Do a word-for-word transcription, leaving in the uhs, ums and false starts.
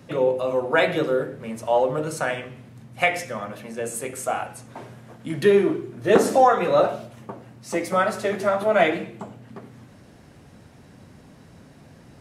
of a regular means all of them are the same hexagon, which means it has six sides. You do this formula, six minus two times one hundred eighty.